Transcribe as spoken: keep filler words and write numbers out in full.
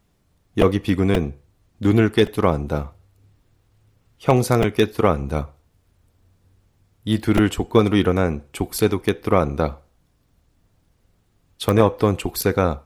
여기 비구는 눈을 꿰뚫어 안다. 형상을 꿰뚫어 안다. 이 둘을 조건으로 일어난 족쇄도 꿰뚫어 안다. 전에 없던 족쇄가